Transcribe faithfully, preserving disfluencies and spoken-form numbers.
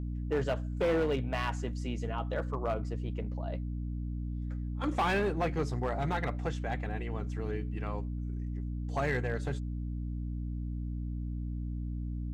there's a fairly massive season out there for Ruggs if he can play. I'm fine. Like, listen, we're, I'm not going to push back on anyone's really, you know, player there, especially